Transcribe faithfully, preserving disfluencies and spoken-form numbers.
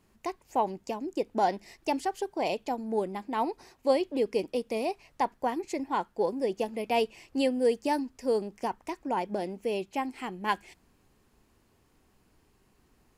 cách phòng chống dịch bệnh, chăm sóc sức khỏe trong mùa nắng nóng. Với điều kiện y tế, tập quán sinh hoạt của người dân nơi đây, nhiều người dân thường gặp các loại bệnh về răng hàm mặt,